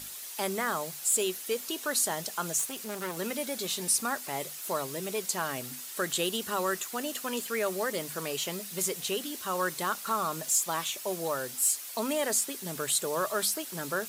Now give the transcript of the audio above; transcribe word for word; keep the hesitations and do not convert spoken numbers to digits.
And now, save fifty percent on the Sleep Number Limited Edition Smart Bed for a limited time. For J D Power twenty twenty-three award information, visit j d power dot com slash awards. Only at a Sleep Number store or sleep number